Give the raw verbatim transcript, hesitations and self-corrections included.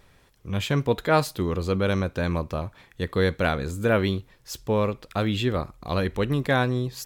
V našem podcastu rozebereme témata, jako je právě zdraví, sport a výživa, ale i podnikání,